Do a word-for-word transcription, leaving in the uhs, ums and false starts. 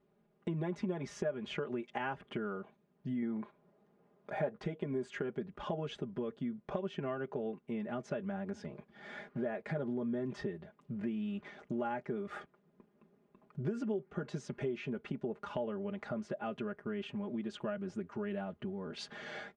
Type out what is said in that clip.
In nineteen ninety-seven, shortly after you had taken this trip and published the book, you published an article in Outside Magazine that kind of lamented the lack of visible participation of people of color when it comes to outdoor recreation, what we describe as the great outdoors.